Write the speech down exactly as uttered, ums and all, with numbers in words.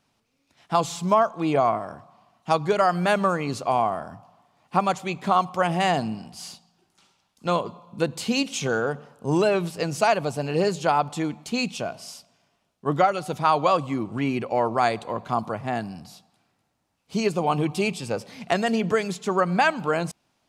how smart we are, how good our memories are, how much we comprehend. No, the teacher lives inside of us, and it is his job to teach us, regardless of how well you read or write or comprehend. He is the one who teaches us. And then he brings to remembrance